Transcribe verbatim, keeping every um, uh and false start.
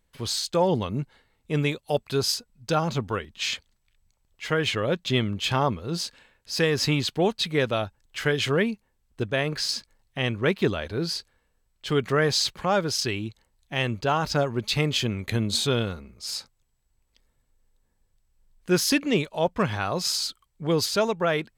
was stolen in the Optus data breach. Treasurer Jim Chalmers says he's brought together Treasury, the banks and regulators to address privacy and data retention concerns. The Sydney Opera House will celebrate